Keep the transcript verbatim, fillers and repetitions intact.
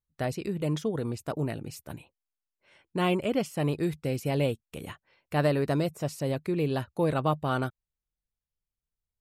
täyttäisi yhden suurimmista unelmistani. Näin edessäni yhteisiä leikkejä, kävelyitä metsässä ja kylillä koira vapaana,